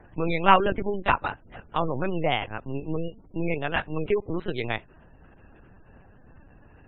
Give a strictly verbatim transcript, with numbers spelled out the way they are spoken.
มึงยังเล่าเรื่องที่พุ่งกลับอ่ะเอาหนมให้มึงแดกครับมึงมึงมึงอย่างนั้นอ่ะมึงคิดว่ากูรู้สึกยังไง